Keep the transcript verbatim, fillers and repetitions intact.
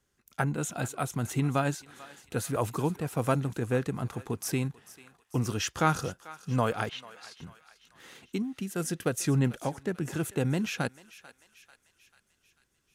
Anders als Assmanns Hinweis, dass wir aufgrund der Verwandlung der Welt im Anthropozän unsere Sprache neu eichten müssten. In dieser Situation nimmt auch der Begriff der Menschheit